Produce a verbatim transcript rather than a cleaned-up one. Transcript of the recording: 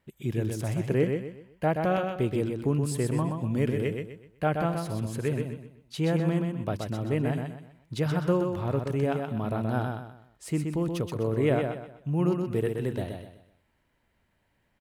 ᱤᱨᱟᱹᱞ ᱥᱟᱹᱦᱤᱛ ᱨᱮ ᱴᱟᱴᱟ ᱯᱮᱜᱮᱞ ᱯᱩᱱ ᱥᱮᱨᱢᱟ ᱩᱢᱮᱨ ᱨᱮ ᱴᱟᱴᱟ ᱥᱚᱱᱥ ᱨᱮᱱ ᱪᱮᱭᱟᱨᱢᱮᱱ ᱵᱟᱪᱷᱱᱟᱣ ᱞᱮᱱᱟᱭ, ᱡᱟᱦᱟᱸ ᱫᱚ ᱵᱷᱟᱨᱚᱛ ᱨᱮᱭᱟᱜ ᱢᱟᱨᱟᱝᱼᱟᱜ ᱥᱤᱞᱯᱚ ᱪᱚᱠᱨᱚ ᱨᱮᱭᱟᱜ ᱢᱩᱲᱩᱫ ᱵᱮᱨᱮᱫ ᱞᱮᱫᱟᱭ ᱾